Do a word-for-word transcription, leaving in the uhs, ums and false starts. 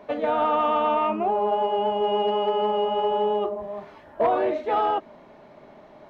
Ой, що